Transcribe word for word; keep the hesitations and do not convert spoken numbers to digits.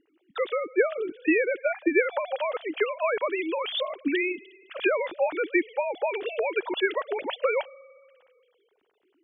Ja tiedetään, siellä pappavarsinkin on aivan innoissaan. Niin, siellä on onne tippaa paljon huolta, kun silmäkulmasta jo.